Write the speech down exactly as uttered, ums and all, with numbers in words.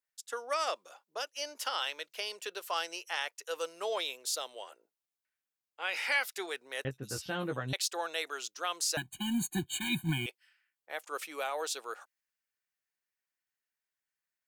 to rub, but in time it came to define the act of annoying someone. I have to admit that the sound of our next-door neighbor's drum set tends to chafe me after a few hours of rehearsal.